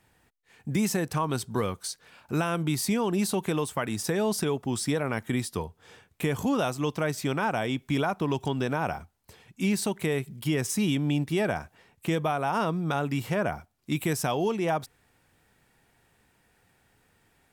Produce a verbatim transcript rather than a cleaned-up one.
Dice Thomas Brooks, la ambición hizo que los fariseos se opusieran a Cristo, que Judas lo traicionara y Pilato lo condenara. Hizo que Giezi mintiera, que Balaam maldijera, y que Saúl y Absalom